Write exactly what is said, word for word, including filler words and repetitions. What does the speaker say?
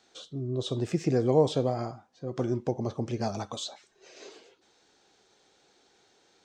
no son difíciles, luego se va, se va poniendo un poco más complicada la cosa.